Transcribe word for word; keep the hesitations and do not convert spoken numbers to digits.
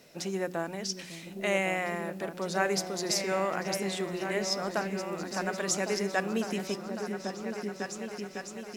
lleidatanes per posar a disposició aquestes joguines tan apreciades i tan mitificades.